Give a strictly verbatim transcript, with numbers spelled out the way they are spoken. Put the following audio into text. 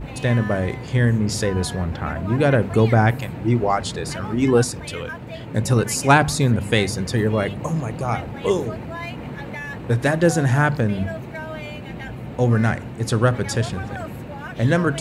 understand it by hearing me say this one time. You gotta go back and rewatch this and re-listen to it until it slaps you in the face, until you're like, oh my god, boom. That that doesn't happen overnight. It's a repetition thing. And number two,